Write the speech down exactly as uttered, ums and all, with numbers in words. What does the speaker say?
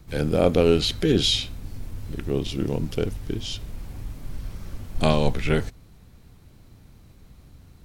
And the other is peace, because we want to have peace. Our object